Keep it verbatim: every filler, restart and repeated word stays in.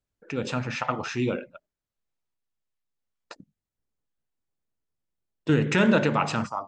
这个枪是杀过十一个人的。对，真的这把枪刷过。